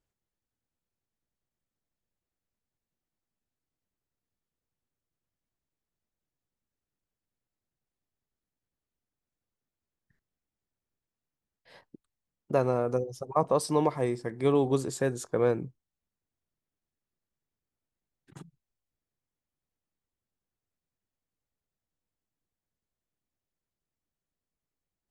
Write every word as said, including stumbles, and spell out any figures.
ده انا ده انا سمعت اصلا ان هم هيسجلوا جزء سادس كمان.